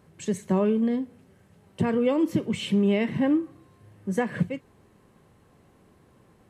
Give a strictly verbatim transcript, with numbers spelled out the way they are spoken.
przystojny, czarujący uśmiechem, zachwyt.